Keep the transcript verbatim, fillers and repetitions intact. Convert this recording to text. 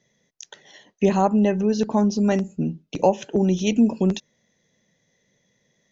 Wir haben nervöse Konsumenten, die oft ohne jeden Grund